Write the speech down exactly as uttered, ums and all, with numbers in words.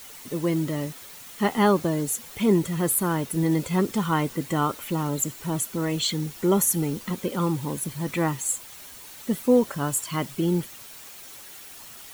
at the window, her elbows pinned to her sides in an attempt to hide the dark flowers of perspiration blossoming at the armholes of her dress. The forecast had been